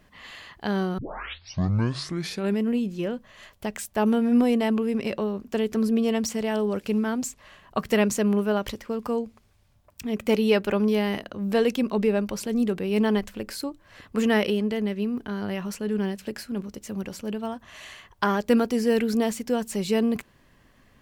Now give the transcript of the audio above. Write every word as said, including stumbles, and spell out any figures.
Uh, slyšeli minulý díl, tak tam mimo jiné mluvím i o tady tom zmíněném seriálu Working Moms, o kterém jsem mluvila před chvilkou, který je pro mě velikým objevem poslední doby. Je na Netflixu, možná je i jinde, nevím, ale já ho sleduju na Netflixu, nebo teď jsem ho dosledovala. A tematizuje různé situace žen,